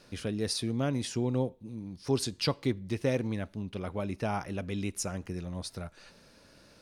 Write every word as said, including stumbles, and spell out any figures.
cioè gli esseri umani sono forse ciò che determina appunto la qualità e la bellezza anche della nostra